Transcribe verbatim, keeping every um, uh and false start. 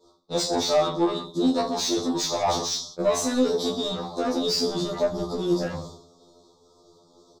responsável por trinta por cento dos casos. Nossa equipe tem cirurgia concluída.